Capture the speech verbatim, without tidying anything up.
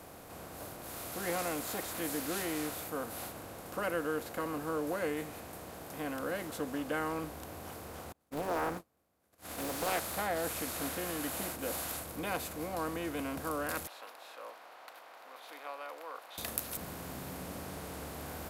three hundred sixty degrees for predators coming her way, and her eggs will be down warm, and the black tire should continue to keep the nest warm even in her absence. So we'll see how that works.